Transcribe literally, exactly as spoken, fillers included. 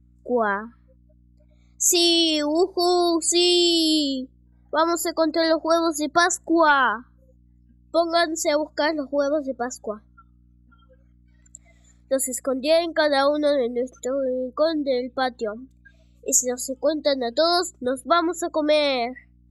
Cuá. Sí, uhu, sí. Vamos a encontrar los huevos de Pascua. Pónganse a buscar los huevos de Pascua. Los escondían en cada uno de nuestro rincón del patio. Y si nos encuentran a todos, nos vamos a comer.